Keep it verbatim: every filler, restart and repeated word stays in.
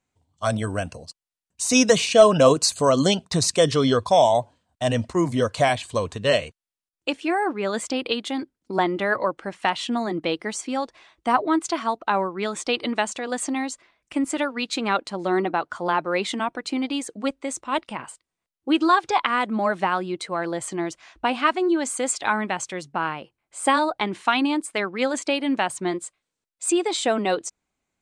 on your rentals. See the show notes for a link to schedule your call and improve your cash flow today. If you're a real estate agent, lender, or professional in Bakersfield that wants to help our real estate investor listeners, consider reaching out to learn about collaboration opportunities with this podcast. We'd love to add more value to our listeners by having you assist our investors buy, sell, and finance their real estate investments. See the show notes